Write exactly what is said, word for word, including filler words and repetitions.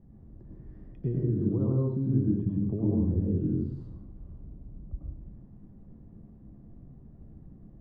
It is well suited to form hedges.